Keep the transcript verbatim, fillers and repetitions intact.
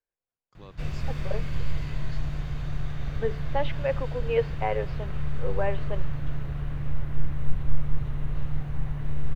Que lá tá assim. Mas sabes como é que eu conheço Harrison, o Harrison?